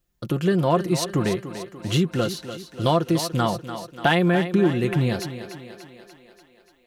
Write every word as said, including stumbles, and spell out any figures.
हातूंतले north east today, जी plus, north east नाव, time eight बी उल्लेखनीय आसात.